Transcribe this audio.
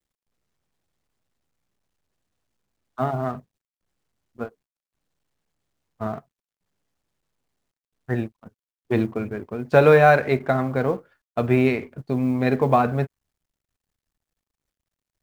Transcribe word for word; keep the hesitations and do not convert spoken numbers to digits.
हाँ हाँ। बस। हाँ। बिल्कुल, बिल्कुल, बिल्कुल। चलो यार एक काम करो, अभी तुम मेरे को बाद में